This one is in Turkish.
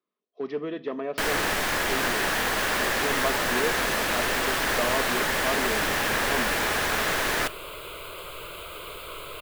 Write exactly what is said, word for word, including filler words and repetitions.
Hoca böyle cama yaslanmış. Bak diyor. Dağa diyor. Var diyor. Tamam mı?